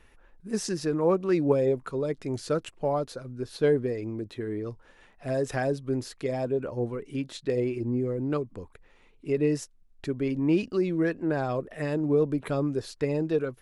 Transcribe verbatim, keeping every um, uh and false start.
This is an orderly way of collecting such parts of the surveying material as has been scattered over each day in your notebook. It is to be neatly written out and will become the standard of